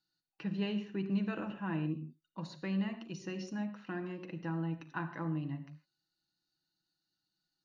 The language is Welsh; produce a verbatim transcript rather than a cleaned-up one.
Cyfieithwyd nifer o'r rhain o Sbaeneg i Saesneg, Ffrangeg, Eidaleg ac Almaeneg.